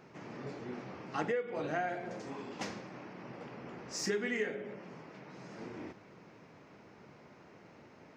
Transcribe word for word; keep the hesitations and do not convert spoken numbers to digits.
அதே போல செவிலியர்